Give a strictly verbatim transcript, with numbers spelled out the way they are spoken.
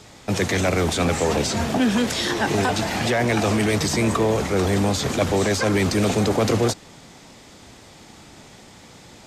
que es la reducción de pobreza. Uh-huh. eh, ya en el dos mil veinticinco redujimos la pobreza al veintiuno punto cuatro por ciento.